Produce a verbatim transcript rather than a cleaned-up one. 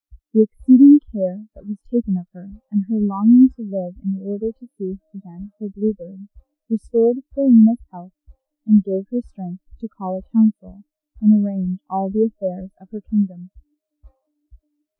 the exceeding care that was taken of her, and her longing to live in order to see again her Bluebird, restored Philena's health, and gave her strength to call a council and arrange all the affairs of her kingdom.